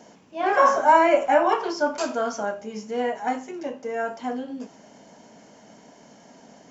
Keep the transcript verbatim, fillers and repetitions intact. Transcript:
Because I I want to support those artists. They I think that their talent